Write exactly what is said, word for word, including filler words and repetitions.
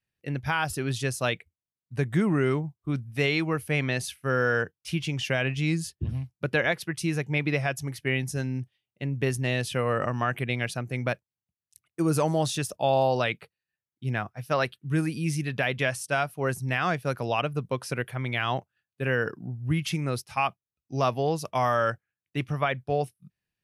in the past, it was just like the guru who they were famous for teaching strategies, mm-hmm. but their expertise, like maybe they had some experience in, in business or, or marketing or something, but it was almost just all like, you know, I felt like really easy to digest stuff. Whereas now I feel like a lot of the books that are coming out that are reaching those top levels are, they provide both